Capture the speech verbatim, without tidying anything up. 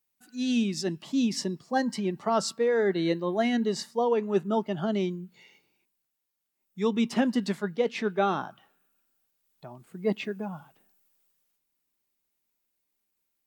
ease and peace and plenty and prosperity, and the land is flowing with milk and honey, you'll be tempted to forget your God. Don't forget your God.